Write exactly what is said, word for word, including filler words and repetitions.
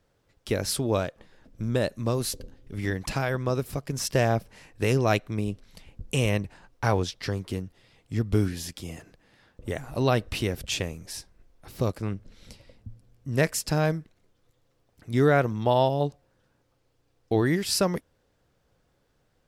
Guess what? Met most of your entire motherfucking staff. They like me. And I was drinking your booze again. Yeah, I like P F Chang's. I fucking... Next time you're at a mall or you're somewhere...